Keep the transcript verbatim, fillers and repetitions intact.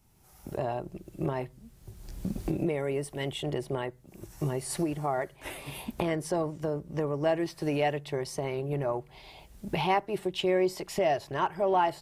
uh, my Mary is mentioned as my my sweetheart, and so the there were letters to the editor saying, you know, happy for Cherry's success, not her life's